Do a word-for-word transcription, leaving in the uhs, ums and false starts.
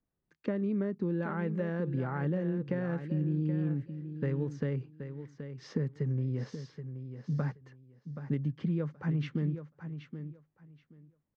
كلمة العذاب على الكافرين. They will say, certainly yes, but the decree of punishment